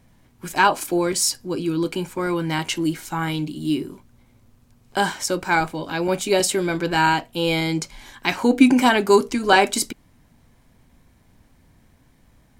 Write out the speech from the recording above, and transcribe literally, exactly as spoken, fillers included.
Without force, what you're looking for will naturally find you. Ugh, so powerful. I want you guys to remember that, and I hope you can kind of go through life just be